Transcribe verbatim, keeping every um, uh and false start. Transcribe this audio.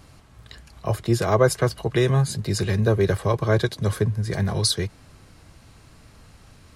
Auf diese Arbeitsplatzprobleme sind diese Länder weder vorbereitet, noch finden sie einen Ausweg.